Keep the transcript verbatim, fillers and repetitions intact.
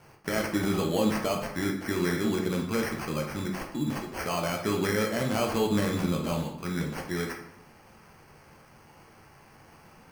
Cactus is a one-stop spirit curator with an impressive selection of exclusive, sought-after, rare, and household names in the realm of premium spirits.